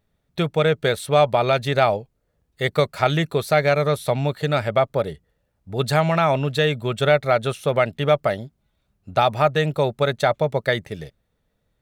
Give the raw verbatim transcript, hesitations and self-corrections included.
ମୃତ୍ୟୁ ପରେ ପେଶୱା ବାଲାଜୀ ରାଓ ଏକ ଖାଲି କୋଷାଗାରର ସମ୍ମୁଖୀନ ହେବା ପରେ ବୁଝାମଣା ଅନୁଯାୟୀ ଗୁଜରାଟ ରାଜସ୍ୱ ବାଣ୍ଟିବା ପାଇଁ ଦାଭାଦେଙ୍କ ଉପରେ ଚାପ ପକାଇଥିଲେ ।